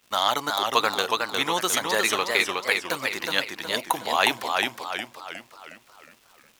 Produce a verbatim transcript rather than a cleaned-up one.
നാറുന്ന കുപ്പ കണ്ട് വിനോദസഞ്ചാരികളൊക്കെ പെട്ടെന്ന് തിരിഞ്ഞ് തിരിഞ്ഞ് വായും വായും വായും വായും